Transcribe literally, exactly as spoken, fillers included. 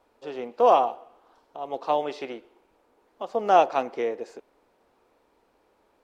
主人とはもう顔見知り、そんな関係です。